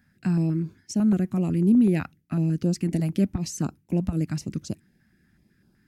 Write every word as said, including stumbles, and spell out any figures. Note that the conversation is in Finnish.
Ähm, Sanna Rekala oli nimi ja äh, työskentelen Kepassa globaalikasvatuksen